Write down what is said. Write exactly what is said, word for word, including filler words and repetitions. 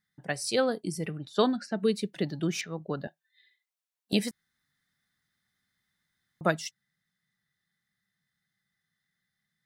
просела из-за революционных событий предыдущего года. И батюшки.